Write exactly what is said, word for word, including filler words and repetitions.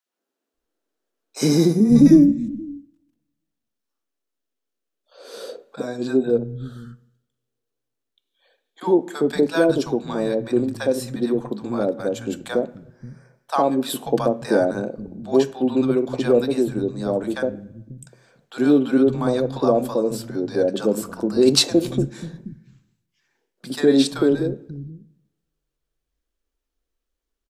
Bence de. Yok, köpekler de çok manyak. Benim bir tane Sibirya kurtum vardı ben çocukken. Tam bir psikopattı yani. Boş bulduğunda böyle kucağımda gezdiriyordum yavruyken. Duruyordu duruyordu manyak, kulağımı falan ısırıyordu yani canı sıkıldığı için. Bir kere işte öyle